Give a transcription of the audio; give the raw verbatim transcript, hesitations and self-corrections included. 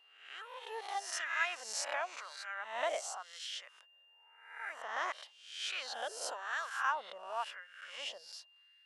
You surviving scoundrels are a menace on this ship. More than that, she has none so well found in water and provisions.